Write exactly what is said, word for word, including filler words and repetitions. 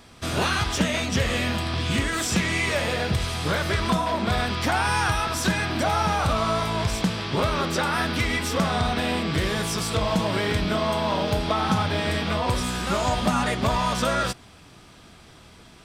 I'm changing, you see it. Every moment comes and goes. Well, time keeps running. It's a story nobody knows. Nobody pauses.